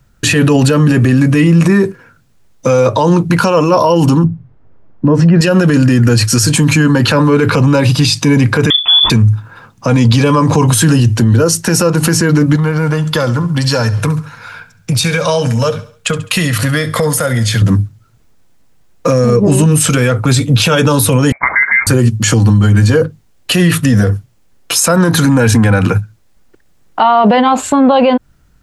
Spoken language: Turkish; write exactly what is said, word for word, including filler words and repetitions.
şehirde olacağım bile belli değildi. Ee, anlık bir kararla aldım. Nasıl gireceğim de belli değildi açıkçası. Çünkü mekan böyle kadın erkek eşitliğine dikkat ettiğim için hani giremem korkusuyla gittim biraz. Tesadüf eseri de birilerine denk geldim. Rica ettim. İçeri aldılar. Çok keyifli bir konser geçirdim. Ee, Hı hı. Uzun süre yaklaşık iki aydan sonra da konsere gitmiş oldum böylece. Keyifliydi. Sen ne tür dinlersin genelde? Aa, ben aslında